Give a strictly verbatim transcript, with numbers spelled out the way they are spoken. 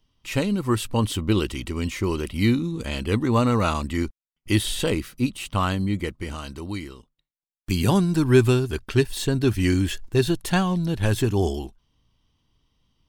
chain of responsibility to ensure that you and everyone around you is safe each time you get behind the wheel. Beyond the river, the cliffs and the views, there's a town that has it all.